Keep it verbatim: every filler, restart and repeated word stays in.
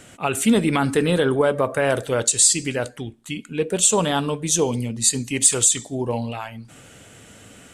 Al fine di mantenere il web aperto e accessibile a tutti, le persone hanno bisogno di sentirsi al sicuro online.